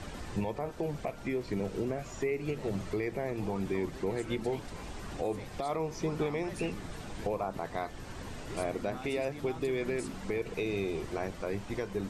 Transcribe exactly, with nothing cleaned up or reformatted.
no tanto un partido, sino una serie completa en donde dos equipos optaron simplemente por atacar. La verdad es que ya después de ver, ver eh, las estadísticas del